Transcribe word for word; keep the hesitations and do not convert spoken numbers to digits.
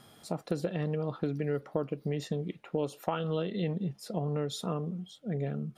After the animal has been reported missing, it was finally in its owner's arms again.